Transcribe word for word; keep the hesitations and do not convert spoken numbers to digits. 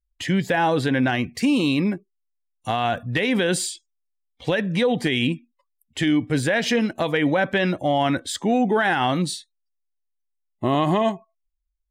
two thousand nineteen, uh, Davis pled guilty to possession of a weapon on school grounds. Uh-huh.